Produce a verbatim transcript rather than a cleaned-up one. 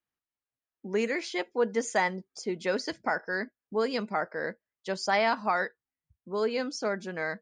Leadership would descend to Joseph Parker, William Parker, Josiah Hart, William Sojourner,